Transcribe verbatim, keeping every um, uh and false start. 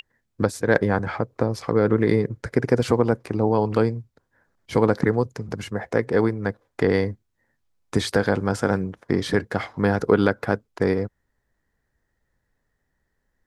بس لا يعني حتى اصحابي قالوا لي ايه، انت كده كده شغلك اللي هو اونلاين، شغلك ريموت، انت مش محتاج قوي انك آه، تشتغل مثلا في شركة حكومية هتقول لك هات.